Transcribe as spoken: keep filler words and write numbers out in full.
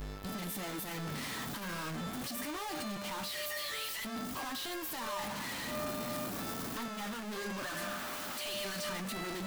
businesses and um, just kind of like compassion and questions that I never really would have taken the time to really